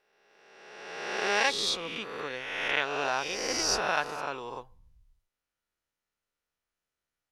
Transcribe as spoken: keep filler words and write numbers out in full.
Sono piccole e angolari ed esagerate fra loro.